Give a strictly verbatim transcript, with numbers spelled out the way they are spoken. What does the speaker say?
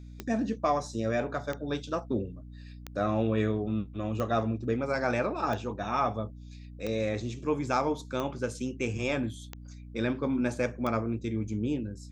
perna de pau, assim, eu era o café com leite da turma. Então, eu não jogava muito bem, mas a galera lá jogava. É, a gente improvisava os campos, assim, terrenos. Eu lembro que nessa época eu morava no interior de Minas,